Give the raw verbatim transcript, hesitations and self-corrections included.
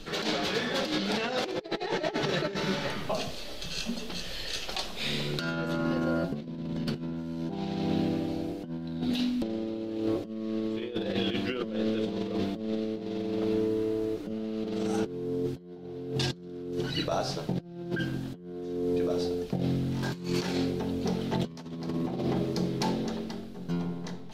Ti passa? Ti passa?